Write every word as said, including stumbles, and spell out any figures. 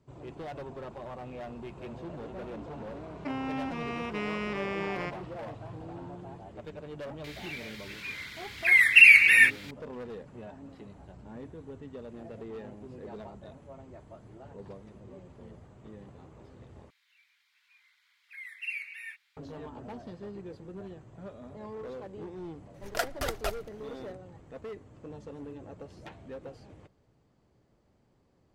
Itu ada beberapa orang yang bikin sumur, galian sumur. Ternyata itu tapi katanya dalamnya licin, yang bagus. Muter berarti ya? Ya, sini. Nah itu berarti jalan yang tadi yang saya bilang ada lubangnya. Iya. Sama atasnya saya juga sebenarnya. Uh-uh. Yang lurus tadi. Uh-uh. Yang tadi kan dari kiri, lurus ya. Tapi penasaran dengan atas, di atas.